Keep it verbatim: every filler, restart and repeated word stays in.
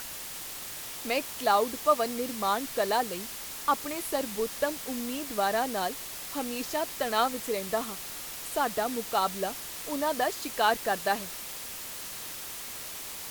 ਮੈਂ ਕਲਾਉਡ ਭਵਨ ਨਿਰਮਾਣ ਕਲਾ ਲਈ ਆਪਣੇ ਸਰਬੋਤਮ ਉਮੀਦਵਾਰਾਂ ਨਾਲ ਹਮੇਸ਼ਾ ਤਣਾਅ ਵਿੱਚ ਰਹਿੰਦਾ ਹਾਂ। ਸਾਡਾ ਮੁਕਾਬਲਾ ਉਨ੍ਹਾਂ ਦਾ ਸ਼ਿਕਾਰ ਕਰਦਾ ਹੈ।